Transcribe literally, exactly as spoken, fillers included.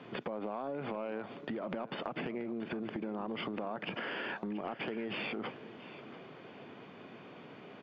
ist basal, weil die Erwerbsabhängigen sind, wie der Name schon sagt, abhängig